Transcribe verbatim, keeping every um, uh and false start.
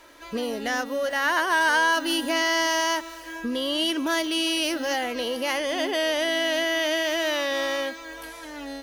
நிலவுலாவிய நீர்மலிவணிகள்